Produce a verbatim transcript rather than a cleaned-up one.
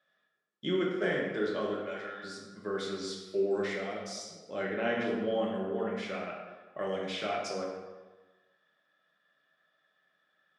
You would think there's other measures versus four shots, like an actual one or warning shot or like a shot to like